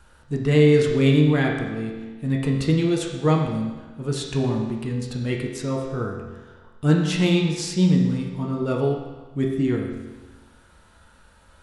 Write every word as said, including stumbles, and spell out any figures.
The day is waning rapidly, and the continuous rumbling of a storm begins to make itself heard, unchanged seemingly on a level with the earth.